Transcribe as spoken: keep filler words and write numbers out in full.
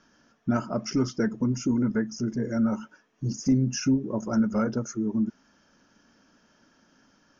Nach Abschluss der Grundschule wechselte er nach Hsinchu auf eine weiterführende